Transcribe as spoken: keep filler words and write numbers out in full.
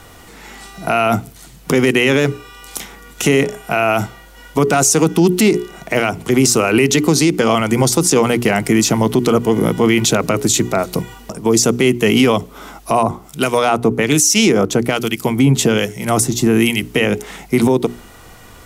eh, prevedere che eh, votassero tutti. Era previsto dalla legge così, però è una dimostrazione che anche, diciamo, tutta la provincia ha partecipato. Voi sapete, io ho lavorato per il sì e ho cercato di convincere i nostri cittadini per il voto